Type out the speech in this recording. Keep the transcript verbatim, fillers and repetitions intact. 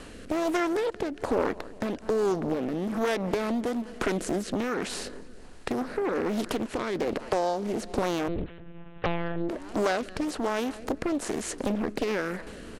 Well, there lived at court an old woman who had been the prince's nurse. To her he confided all his plans, and left his wife, the princess, in her care.